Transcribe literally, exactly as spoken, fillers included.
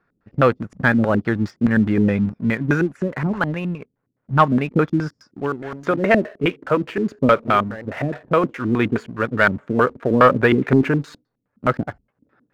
coach, it's kind of like you're just interviewing. Does it say how many how many coaches were? were so they had eight coaches, but um, the head coach really just went around four four of the eight coaches. Okay.